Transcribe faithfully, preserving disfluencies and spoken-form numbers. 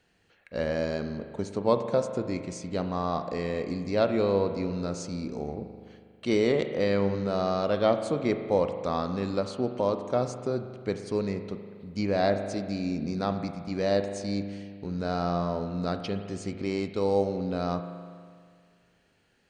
Ehm, questo podcast di- che si chiama eh, Il diario di un C E O, che è un eh, ragazzo che porta nel suo podcast persone to- diverse, di- in ambiti diversi, un, eh, un agente segreto, un,